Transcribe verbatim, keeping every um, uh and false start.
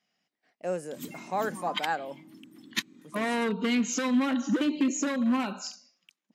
It was a hard-fought battle. Oh, thanks so much. Thank you so much.